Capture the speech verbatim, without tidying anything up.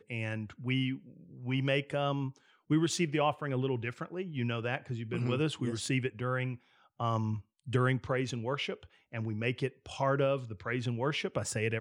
And we we make um we receive the offering a little differently. You know that because you've been mm-hmm. with us. We yes. receive it during um during praise and worship, and we make it part of the praise and worship. I say it